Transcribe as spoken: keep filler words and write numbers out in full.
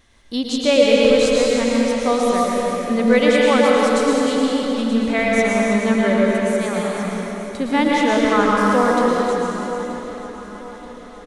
Each day they pushed their enemies closer, and the British force was too weak in comparison with the number of its assailants to venture upon sorties.